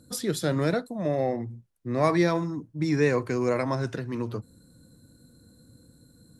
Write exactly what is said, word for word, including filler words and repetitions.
Sí, o sea, no era como, no había un video que durara más de tres minutos.